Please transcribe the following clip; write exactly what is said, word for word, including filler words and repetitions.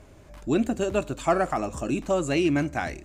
وانت تقدر تتحرك على الخريطة زي ما انت عايز.